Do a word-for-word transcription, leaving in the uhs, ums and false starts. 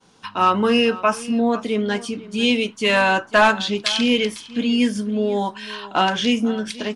А, Мы посмотрим на тип девять э, также через призму а, жизненных стратегий.